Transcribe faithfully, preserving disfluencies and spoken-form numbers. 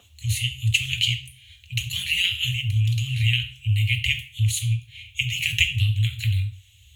ᱠᱩᱥᱤ ᱚᱪᱚ ᱞᱟᱹᱜᱤᱫ ᱫᱚᱠᱟᱱ ᱨᱮᱭᱟᱜ ᱟᱹᱨᱤ ᱵᱚᱱᱚᱫᱚᱞ ᱨᱮᱭᱟᱜ ᱱᱮᱜᱮᱴᱤᱵᱷ ᱚᱨᱥᱚᱝ ᱤᱫᱤ ᱠᱟᱛᱮ ᱵᱷᱟᱵᱽᱱᱟᱜ ᱠᱟᱱᱟ।